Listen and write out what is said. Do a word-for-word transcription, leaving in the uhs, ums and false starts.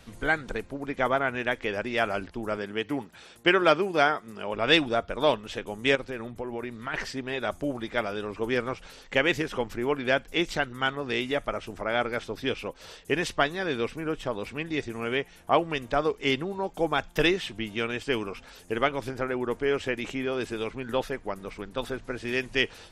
en plan República Bananera quedaría a la altura del betún. Pero la duda, o la deuda, perdón, se convierte en un polvorín máxime la pública, la de los gobiernos, que a veces con frivolidad echan mano de ella para sufragar gasto ocioso. En España, de dos mil ocho a dos mil diecinueve, ha aumentado en uno coma tres billones de euros. El Banco Central Europeo se ha erigido desde dos mil doce, cuando su entonces presidente